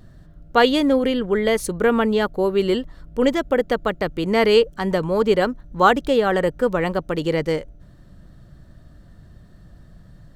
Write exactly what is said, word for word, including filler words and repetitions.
பையனூரில் உள்ள சுப்பிரமண்யா கோவிலில் புனிதப்படுத்தப்பட்ட பின்னரே அந்த மோதிரம் வாடிக்கையாளருக்கு வழங்கப்படுகிறது.